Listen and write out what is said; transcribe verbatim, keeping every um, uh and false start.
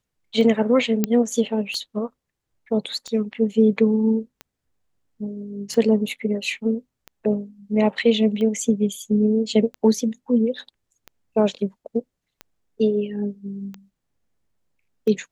Généralement, j'aime bien aussi faire du sport. Genre tout ce qui est un peu vélo, euh, soit de la musculation. Euh, mais après, j'aime bien aussi dessiner. J'aime aussi beaucoup lire. Genre, je lis beaucoup. Et, euh, et du